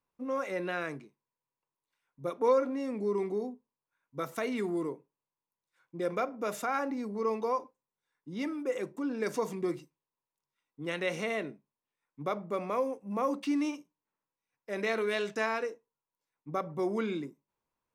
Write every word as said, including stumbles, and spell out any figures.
no e naange ba ɓorni nguru ngu ba fayi wuro nde mbabba faandi wuro ngo yimɓe e kulle fof ndogi nyande heen mbabba maw mawkini e nder weltare mbabba wulli